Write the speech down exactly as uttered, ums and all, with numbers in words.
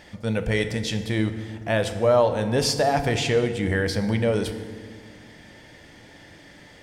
Something to pay attention to as well. And this staff has showed you, Harrison, we know this